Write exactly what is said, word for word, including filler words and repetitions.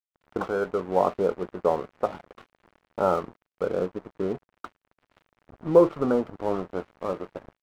compared to Lafayette, which is on its side. Um, but as you can see, most of the main components are, are the same.